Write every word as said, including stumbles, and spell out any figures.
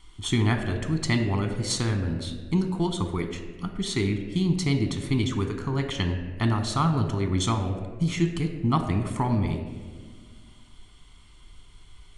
soon after to attend one of his sermons, in the course of which I perceived he intended to finish with a collection, and I silently resolved he should get nothing from me.